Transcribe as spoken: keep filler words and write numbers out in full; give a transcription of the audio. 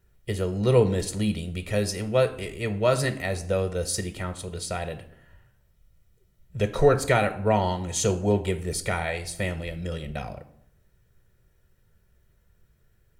is a little misleading, because it was it wasn't as though the city council decided the courts got it wrong, so we'll give this guy's family a million dollars.